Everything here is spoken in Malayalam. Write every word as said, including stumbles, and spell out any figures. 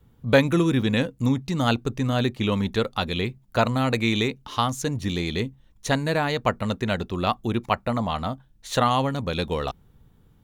ബെംഗളൂരുവിന് നൂറ്റിനാല്പത്തിനാല് കിലോമീറ്റർ അകലെ കർണാടകയിലെ ഹാസൻ ജില്ലയിലെ ചന്നരായപട്ടണത്തിനടുത്തുള്ള ഒരു പട്ടണമാണ് ശ്രാവണബെലഗോള.